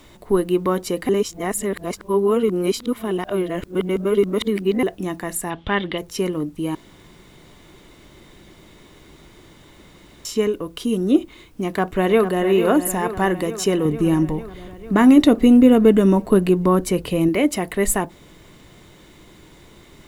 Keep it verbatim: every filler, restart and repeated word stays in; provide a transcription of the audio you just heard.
Kuegi boche kalesh jasel gasto wori ngesh dufala oirar bede beri beri gina nyaka sa par gachiel odhiambo. Chiel okinyi nyaka prariyo gariyo sa par gachiel odhiambo. Bang'e to piny biro bedo mokwe gi boche kende chakre sa